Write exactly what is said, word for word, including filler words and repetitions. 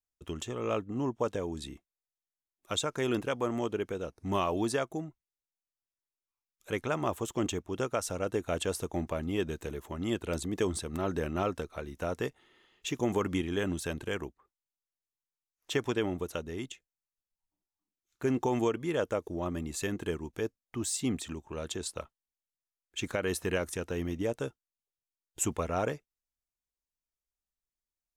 celălalt nu-l poate auzi. Așa că el întreabă în mod repetat: mă auzi acum? Reclama a fost concepută ca să arate că această companie de telefonie transmite un semnal de înaltă calitate și convorbirile nu se întrerup. Ce putem învăța de aici? Când convorbirea ta cu oamenii se întrerupe, tu simți lucrul acesta. Și care este reacția ta imediată? Supărare?